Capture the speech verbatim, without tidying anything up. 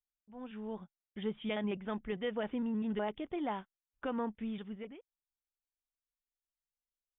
Bonjour, je suis un exemple de voix féminine de a cappella. Comment puis-je vous aider?